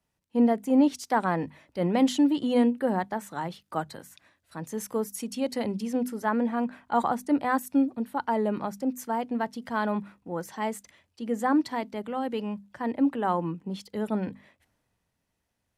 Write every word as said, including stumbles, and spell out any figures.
hindert sie nicht daran, denn Menschen wie ihnen gehört das Reich Gottes. Franziskus zitierte in diesem Zusammenhang auch aus dem Ersten und vor allem aus dem Zweiten Vatikanum, wo es heißt, die Gesamtheit der Gläubigen kann im Glauben nicht irren.